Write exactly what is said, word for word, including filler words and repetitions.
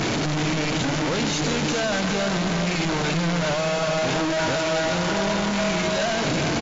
واشتكى قلبي وانهار